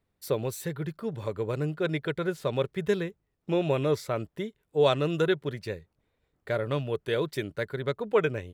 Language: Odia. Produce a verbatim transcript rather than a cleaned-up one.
ସମସ୍ୟାଗୁଡ଼ିକୁ ଭଗବାନଙ୍କ ନିକଟରେ ସମର୍ପିଦେଲେ ମୋ ମନ ଶାନ୍ତି ଓ ଆନନ୍ଦରେ ପୂରିଯାଏ, କାରଣ ମୋତେ ଆଉ ଚିନ୍ତା କରିବାକୁ ପଡ଼େନାହିଁ।